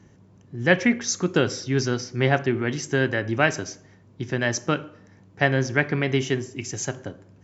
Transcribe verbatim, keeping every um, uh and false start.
Electric scooters users may have to register their devices if an expert panel's recommendations is accepted.